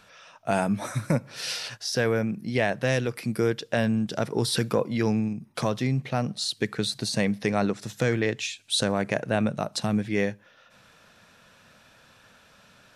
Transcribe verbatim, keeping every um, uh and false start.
Um, so um, yeah, they're looking good. And I've also got young cardoon plants because of the same thing. I love the foliage, so I get them at that time of year.